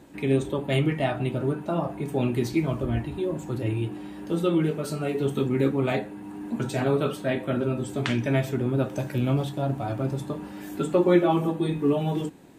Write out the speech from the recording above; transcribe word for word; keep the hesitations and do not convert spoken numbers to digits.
के लिए दोस्तों कहीं भी टैप नहीं करोगे तब आपके फ़ोन की स्क्रीन ऑटोमेटिक ही ऑफ हो जाएगी। दोस्तों वीडियो पसंद आई दोस्तों वीडियो को लाइक और चैनल को सब्सक्राइब कर देना दोस्तों। मिलते हैं नेक्स्ट वीडियो में, तब तक के लिए नमस्कार, बाय बाय दोस्तों। दोस्तों कोई डाउट हो, कोई प्रॉब्लम हो दोस्तों